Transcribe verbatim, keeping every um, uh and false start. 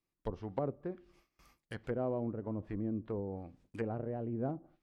por su parte, esperaba un reconocimiento de la realidad